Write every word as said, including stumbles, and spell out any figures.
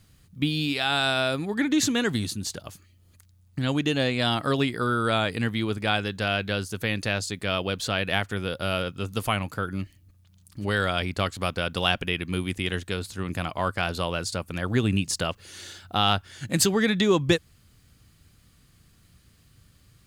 be uh, we're going to do some interviews and stuff. You know, we did a uh, earlier uh, interview with a guy that uh, does the fantastic uh, website After the, uh, the the Final Curtain, where uh, he talks about the dilapidated movie theaters, goes through and kind of archives all that stuff in there. Really neat stuff. Uh, and so we're going to do a bit